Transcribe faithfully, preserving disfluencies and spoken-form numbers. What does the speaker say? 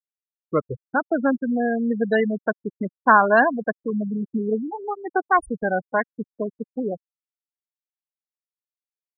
No to rządy my nie wydajemy praktycznie wcale, bo tak się umówiliśmy, że no mamy to czasu teraz, tak? Wszystko, wszystko jest.